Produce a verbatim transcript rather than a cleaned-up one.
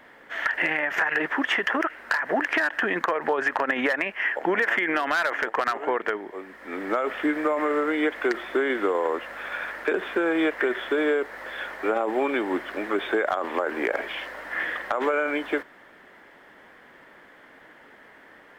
فلایی پور چطور قبول کرد تو این کار بازی کنه؟ یعنی گول فیلمنامه رو فکر کنم خورده بود. نه فیلمنامه ببین یه قصه ای داشت، قصه یه قصه روونی بود اون قصه اولیش. اولا اینکه